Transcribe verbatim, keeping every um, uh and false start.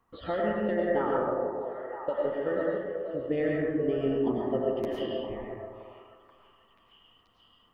Tardy there now, but the first to bear his name on publication.